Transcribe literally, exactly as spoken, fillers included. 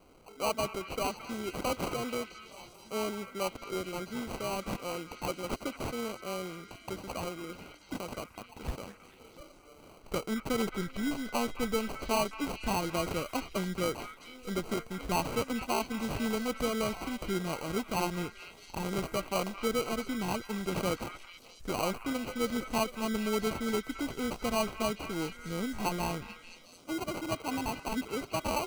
arbeitet Frosty selbstständig und macht irgendwann Research und eigenes Fiction und das ist eigentlich fantastisch. Der Unterricht in diesem Ausbildungszweig ist teilweise auf Englisch. In der vierten Klasse umfassen die viele Modelle zum Thema Origami. Eines davon wurde original umgesetzt. Die Ausbildungsmöglichkeiten an der Modeschule gibt es österreichweit so, nur in Holland. Unsere Schüler kommen aus ganz Österreich